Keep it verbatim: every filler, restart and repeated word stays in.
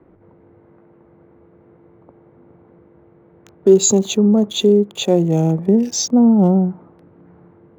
песня чумачечая весна